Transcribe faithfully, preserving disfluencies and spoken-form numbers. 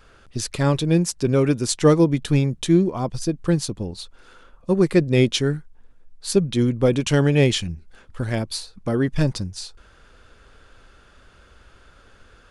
His countenance denoted the struggle between two opposite principles, a wicked nature, subdued by determination, perhaps by repentance.